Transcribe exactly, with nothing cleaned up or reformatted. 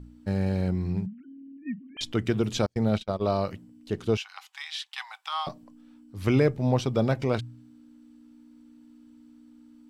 ε, στο κέντρο της Αθήνας, αλλά και εκτός αυτής, και μετά βλέπουμε ως αντανάκλαση